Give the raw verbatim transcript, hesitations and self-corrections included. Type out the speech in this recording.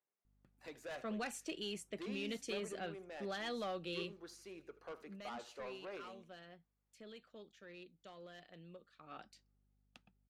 Exactly. From west to east, the These communities of Blair Logie, receive the perfect five-star rating. Alva, Tilly Coultry, Dollar, and Muckhart.